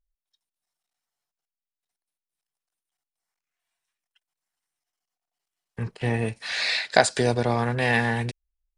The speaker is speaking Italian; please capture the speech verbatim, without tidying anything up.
Ok. Caspita però, non è